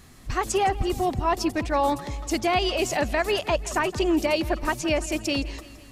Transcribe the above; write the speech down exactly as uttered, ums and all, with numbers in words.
Pattaya People Party Patrol. Today is a very exciting day for Pattaya City.